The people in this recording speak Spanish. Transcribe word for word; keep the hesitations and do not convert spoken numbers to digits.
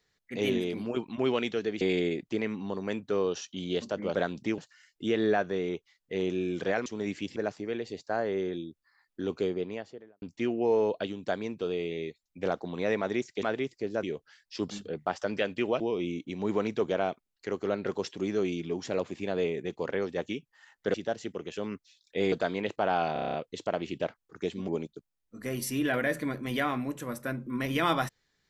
Eh, muy, muy bonitos de visitar. Eh, tienen monumentos y estatuas okay. antiguas. Y en la de el Real, un edificio de las Cibeles, está el, lo que venía a ser el antiguo ayuntamiento de, de la Comunidad de Madrid, que es Madrid, que es la subs, eh, bastante antigua y, y muy bonito, que ahora creo que lo han reconstruido y lo usa la oficina de, de correos de aquí. Pero visitar sí, porque son eh, también es para, es para visitar, porque es muy bonito. Ok, sí, la verdad es que me, me llama mucho, bastante, me llama bastante.